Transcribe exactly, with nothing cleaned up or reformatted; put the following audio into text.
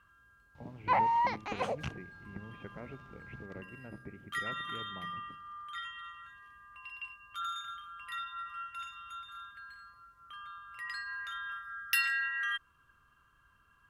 Он живет в границе, и ему все кажется, что враги нас перехитрят и обманут.